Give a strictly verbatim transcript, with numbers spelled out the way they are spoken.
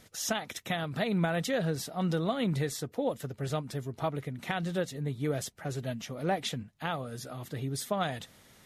sacked campaign manager has underlined his support for the presumptive Republican candidate in the U S presidential election, hours after he was fired.